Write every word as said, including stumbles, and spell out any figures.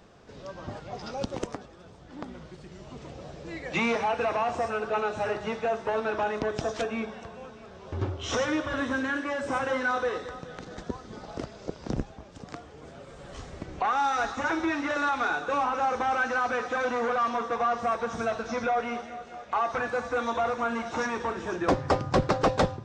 जी हैदराबाद साहब ननकाना साढ़े chief guest बहुत मेहरबानी बहुत शुक्रिया जी। छेवीं पोजीशन देंगे साढ़े जनाबे हाँ चैंपियन जिला में दो हजार बारह जनाबे चौधरी गुलाम मुस्तफा साहब बिस्मिल्लाह तशरीफ लाओ जी अपने दस्ते मुबारक छेवीं पोजीशन दो।